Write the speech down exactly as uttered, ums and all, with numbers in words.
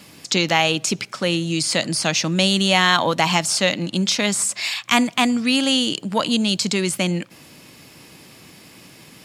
Do they typically use certain social media, or they have certain interests? And and really what you need to do is then